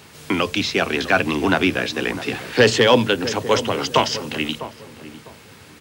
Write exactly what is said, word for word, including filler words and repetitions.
No quise arriesgar ninguna vida, Excelencia. Ese hombre nos ha puesto a los dos en ridículo.